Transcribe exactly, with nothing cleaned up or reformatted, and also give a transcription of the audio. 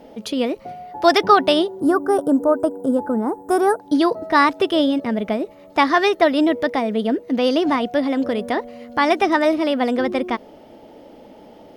நிகழ்ச்சியில் புதுக்கோட்டை யூகே இம்போர்டெக் இயக்குனர் திரு யு கார்த்திகேயன் அவர்கள் தகவல் தொழில்நுட்ப கல்வியும் வேலை வாய்ப்புகளும் குறித்து பல தகவல்களை வழங்குவதற்காக